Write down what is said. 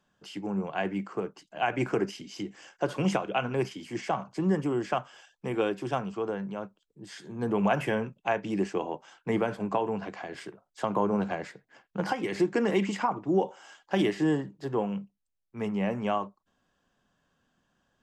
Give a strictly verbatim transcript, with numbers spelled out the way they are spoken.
提供这种 I B 课 I B 课的体系，他从小就按照那个体系去上，真正就是上那个，就像你说的，你要是那种完全 I B 的时候，那一般从高中才开始的，上高中才开始。那他也是跟那 A P 差不多，他也是这种每年你要